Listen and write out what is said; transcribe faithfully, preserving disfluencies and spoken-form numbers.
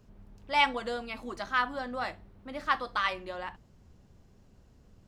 แรงกว่าเดิมไงขู่จะฆ่าเพื่อนด้วยไม่ได้ฆ่าตัวตายอย่างเดียวแล้ว